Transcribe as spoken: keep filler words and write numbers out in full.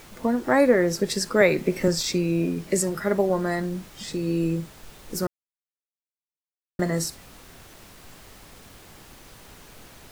important writers, which is great because she is an incredible woman. She is one of the feminists